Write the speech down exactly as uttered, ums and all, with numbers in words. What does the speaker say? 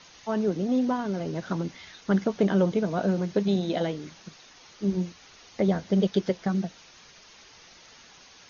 ตอนอยู่นิ่งๆบ้างอะไรอย่างเงี้ยค่ะมันมันก็เป็นอารมณ์ที่แบบว่าเออมันก็ดีอะไรอย่างเงี้ยค่ะอืมแต่อยากเป็นเด็กกิจกรรมแบบ